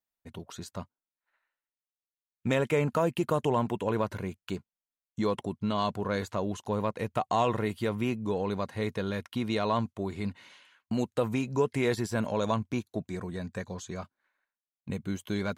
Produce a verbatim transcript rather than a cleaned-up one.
etuksista. Melkein kaikki katulamput olivat rikki. Jotkut naapureista uskoivat, että Alrik ja Viggo olivat heitelleet kiviä lamppuihin, mutta Viggo tiesi sen olevan pikkupirujen tekosia. Ne pystyivät